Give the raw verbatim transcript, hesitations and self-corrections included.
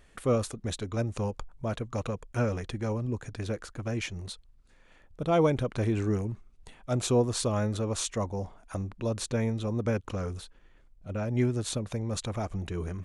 first that Mister Glenthorpe might have got up early to go and look at his excavations. But I went up to his room and saw the signs of a struggle and bloodstains on the bedclothes, and I knew that something must have happened to him.